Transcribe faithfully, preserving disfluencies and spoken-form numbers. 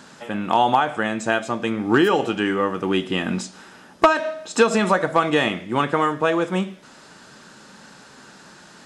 and all my friends have something real to do over the weekends. But still seems like a fun game. You want to come over and play with me?